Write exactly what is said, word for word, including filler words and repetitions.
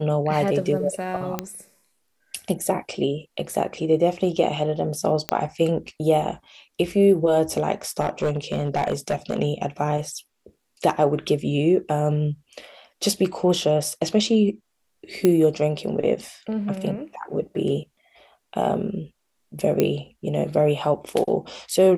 know why ahead they of do it. But themselves. exactly, exactly. They definitely get ahead of themselves. But I think, yeah, if you were to like start drinking, that is definitely advice that I would give you. Um, just be cautious, especially who you're drinking with. I think Mm-hmm. that would be um very, you know, very helpful. So